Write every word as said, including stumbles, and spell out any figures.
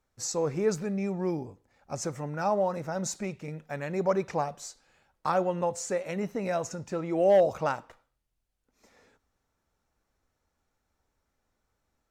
So here's the new rule. I said, from now on, if I'm speaking and anybody claps, I will not say anything else until you all clap.